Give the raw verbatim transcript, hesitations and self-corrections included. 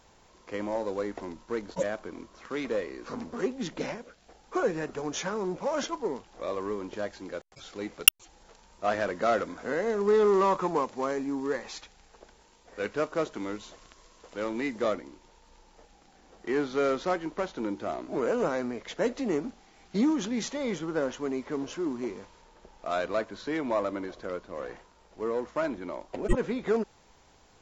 Came all the way from Briggs Gap in three days. From Briggs Gap? Why, that don't sound possible. Well, LaRue and Jackson got to sleep, but I had to guard them. Well, we'll lock them up while you rest. They're tough customers. They'll need guarding. Is uh, Sergeant Preston in town? Well, I'm expecting him. He usually stays with us when he comes through here. I'd like to see him while I'm in his territory. We're old friends, you know. Well, if he comes